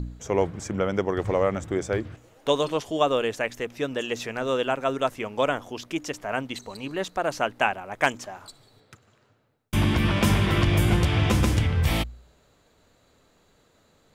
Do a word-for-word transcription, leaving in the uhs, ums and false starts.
solo simplemente porque Fuenlabrada no estuviese ahí. Todos los jugadores, a excepción del lesionado de larga duración Goran Huskic, estarán disponibles para saltar a la cancha.